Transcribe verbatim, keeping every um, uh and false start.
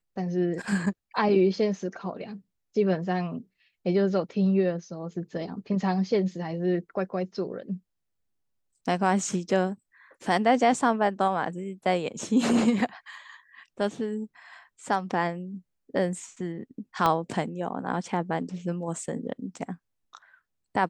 但是碍于现实考量，基本上也就是只有听音乐的时候是这样，平常现实还是乖乖做人。没关系，就反正大家上班都嘛是在演戏都是上班认识好朋友，然后下班就是陌生人这样，大